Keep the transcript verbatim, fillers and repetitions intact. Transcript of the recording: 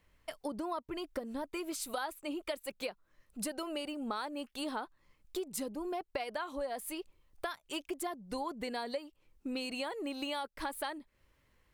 ਮੈਂ ਉਦੋਂ ਆਪਣੇ ਕੰਨਾਂ 'ਤੇ ਵਿਸ਼ਵਾਸ ਨਹੀਂ ਕਰ ਸਕਿਆ ਜਦੋਂ ਮੇਰੀ ਮਾਂ ਨੇ ਕਿਹਾ ਕੀ ਜਦੋਂ ਮੈਂ ਪੈਦਾ ਹੋਇਆ ਸੀ ਤਾਂ ਇੱਕ ਜਾਂ ਦੋ ਦਿਨਾਂ ਲਈ ਮੇਰੀਆਂ ਨੀਲੀਆਂ ਅੱਖਾਂ ਸਨ।